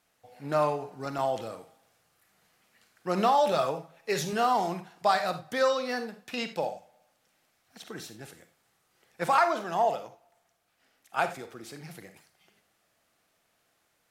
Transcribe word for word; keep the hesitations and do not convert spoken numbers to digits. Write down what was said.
know Ronaldo. Ronaldo is known by a billion people. That's pretty significant. If I was Ronaldo, I'd feel pretty significant.